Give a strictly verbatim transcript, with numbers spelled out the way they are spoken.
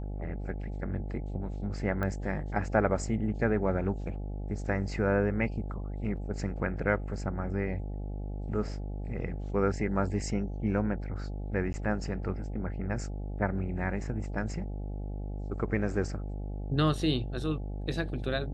eh, prácticamente, ¿cómo, cómo se llama esta? Hasta la Basílica de Guadalupe, que está en Ciudad de México, y pues se encuentra pues a más de dos, eh, puedo decir, más de cien kilómetros de distancia. Entonces, ¿te imaginas caminar esa distancia? ¿Tú qué opinas de eso? No, sí, eso, esa cultura